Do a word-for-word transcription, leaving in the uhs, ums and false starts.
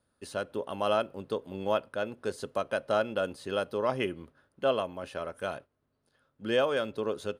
satu amalan untuk menguatkan kesepakatan dan silaturahim dalam masyarakat. Beliau yang turut serta